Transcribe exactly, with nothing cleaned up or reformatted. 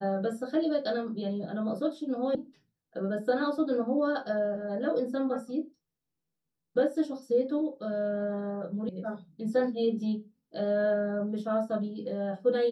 بس خلّي بالِك أنا م يعني أنا ما أقصدش إن هو بس أنا أقصد إن هو آآ لو إنسان بسيط بس شخصيته آآ مُريحة، صح. إنسان هادي آآ مش عصبي آآ حنيّن